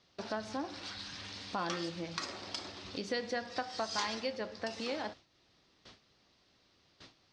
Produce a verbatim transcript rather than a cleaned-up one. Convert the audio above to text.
हल्का सा पानी है। इसे जब तक पकाएंगे जब तक ये